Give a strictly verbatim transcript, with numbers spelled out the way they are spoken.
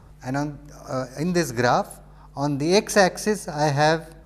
and on uh, in this graph on the x axis I have